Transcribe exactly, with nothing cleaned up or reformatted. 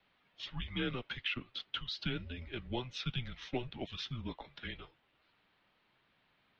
Three men are pictured, two standing and one sitting in front of a silver container.